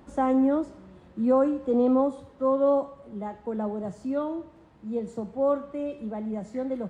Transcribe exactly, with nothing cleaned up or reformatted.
años y hoy tenemos toda la colaboración y el soporte y validación de los